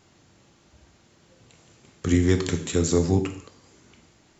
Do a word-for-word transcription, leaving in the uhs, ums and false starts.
привет, как тебя зовут?